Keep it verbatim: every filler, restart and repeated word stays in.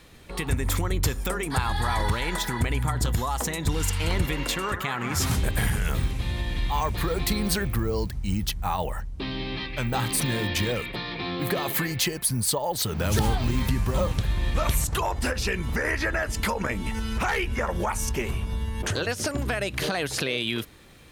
In the twenty to thirty mile per hour range through many parts of Los Angeles and Ventura counties. Our proteins are grilled each hour. And that's no joke. We've got free chips and salsa that won't leave you broke. The Scottish invasion is coming. Hide your whiskey. Listen very closely, you